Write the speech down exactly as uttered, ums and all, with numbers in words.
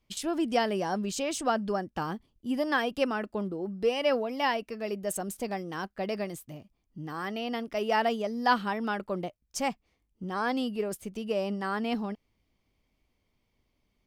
ವಿಶ್ವವಿದ್ಯಾಲಯ ವಿಶೇಷ್ವಾದ್ದು ಅಂತ ಇದನ್ ಆಯ್ಕೆ ಮಾಡ್ಕೊಂಡು ಬೇರೆ ಒಳ್ಳೆ ಆಯ್ಕೆಗಳಿದ್ದ ಸಂಸ್ಥೆಗಳ್ನ ಕಡೆಗಣಿಸ್ದೆ. ನಾನೇ ನನ್ ಕೈಯಾರ ಎಲ್ಲ ಹಾಳ್ ಮಾಡ್ಕೊಂಡೆ, ಛೇ! ನಾನೀಗಿರೋ ಸ್ಥಿತಿಗೆ ನಾನೇ ಹೊಣೆ.